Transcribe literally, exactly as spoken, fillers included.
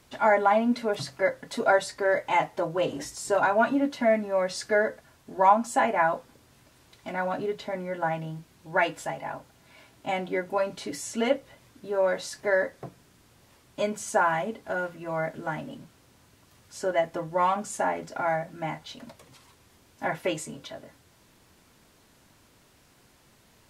our lining to our skirt to our skirt at the waist. So I want you to turn your skirt wrong side out, and I want you to turn your lining right side out. And you're going to slip your skirt inside of your lining so that the wrong sides are matching, are facing each other.